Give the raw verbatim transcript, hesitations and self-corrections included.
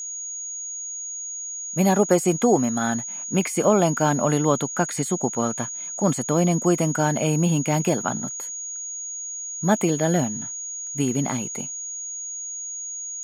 Minä rupesin tuumimaan, miksi ollenkaan oli luotu kaksi sukupuolta, kun se toinen kuitenkaan ei mihinkään kelvannut. Matilda Lönn, Viivin äiti.